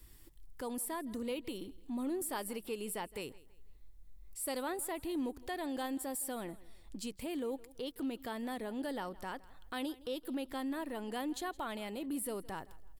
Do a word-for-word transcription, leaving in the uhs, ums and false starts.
कंसात धुलेटी म्हणून साजरी केली जाते. सर्वांसाठी मुक्त रंगांचा सण जिथे लोक एकमेकांना रंग लावतात आणि एकमेकांना रंगांच्या पाण्याने भिजवतात.